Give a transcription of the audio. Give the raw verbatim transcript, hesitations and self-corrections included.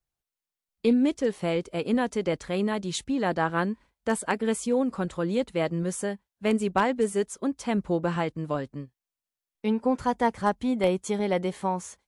Im Mittelfeld erinnerte der Trainer die Spieler daran, dass Aggression kontrolliert werden müsse, wenn sie Ballbesitz und Tempo behalten wollten. Une contre-attaque rapide a étiré la défense,